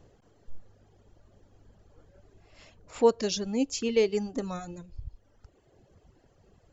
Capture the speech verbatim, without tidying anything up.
фото жены тиля линдеманна.